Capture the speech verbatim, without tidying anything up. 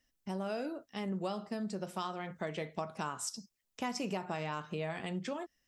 Hello and welcome to the Fathering Project podcast. Kati Gapayar here, and join